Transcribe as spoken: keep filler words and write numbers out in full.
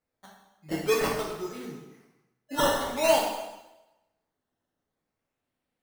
גדול את הגדולים, הוא עצמו